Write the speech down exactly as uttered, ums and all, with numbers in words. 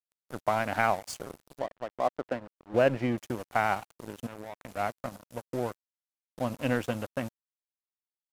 or buying a house, or like lots of things led you to a path where there's no walking back from it before one enters into things